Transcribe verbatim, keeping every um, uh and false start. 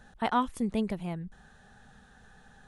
I often think of him.